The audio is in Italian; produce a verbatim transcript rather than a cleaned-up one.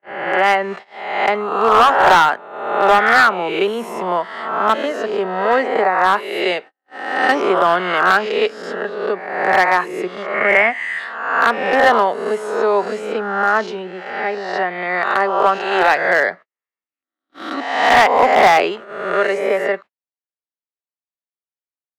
è nostra, lo amiamo benissimo, ma penso che molte ragazze, anche donne, ma anche soprattutto ragazze piccole, abbiano questo, queste immagini di Kylie Jenner, I want to be like her. Eh, ok, vorresti essere